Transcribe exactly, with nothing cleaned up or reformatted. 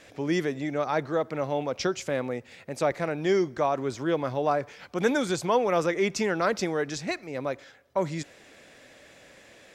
believe it. You know, I grew up in a home, a church family, and so I kind of knew God was real my whole life. But then there was this moment when I was like eighteen or nineteen where it just hit me. I'm like, oh, he's